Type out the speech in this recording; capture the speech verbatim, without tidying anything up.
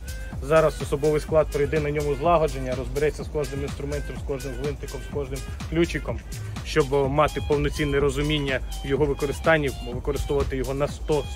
Зараз особовий склад пройде на ньому злагодження, розбереться з кожним інструментом, з кожним гвинтиком, з кожним ключиком, щоб мати повноцінне розуміння в його використанні, використовувати його на сто